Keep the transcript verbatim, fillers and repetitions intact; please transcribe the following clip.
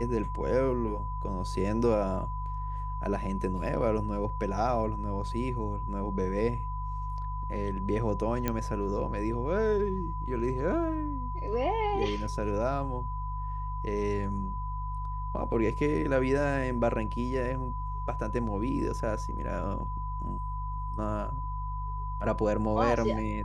del pueblo, conociendo a, a la gente nueva, a los nuevos pelados, los nuevos hijos, los nuevos bebés. El viejo Toño me saludó, me dijo, ¡hey! Y yo le dije, ¡hey! Y ahí nos saludamos. Eh, bueno, porque es que la vida en Barranquilla es un, bastante movida, o sea, sí, mira, una, para poder moverme.